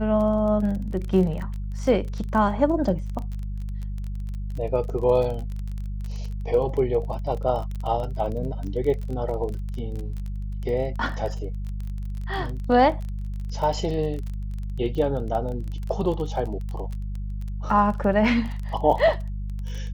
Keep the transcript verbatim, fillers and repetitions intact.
그런 느낌이야. 혹시 기타 해본 적 있어? 내가 그걸 배워보려고 하다가 아 나는 안 되겠구나라고 느낀 게 기타지. 음, 왜? 사실 얘기하면 나는 리코더도 잘 못 불어. 아, 그래? 어,